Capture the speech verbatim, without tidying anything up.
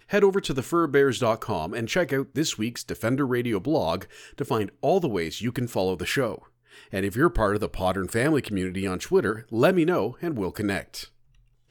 Head over to the fur bears dot com and check out this week's Defender Radio blog to find all the ways you can follow the show. And if you're part of the Podern family community on Twitter, let me know and we'll connect.